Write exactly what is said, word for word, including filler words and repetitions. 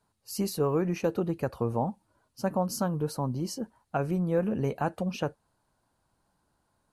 six rue du Château des Quatre Vents, cinquante-cinq, deux cent dix à Vigneulles-lès-Hattonchâtel